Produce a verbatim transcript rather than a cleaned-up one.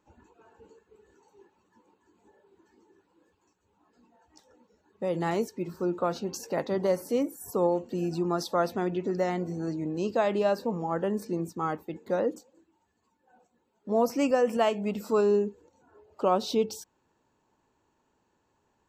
Very nice, beautiful crochet scattered essays. So please, you must watch my video till the end. This is unique ideas for modern, slim, smart fit girls. Mostly girls like beautiful crochets.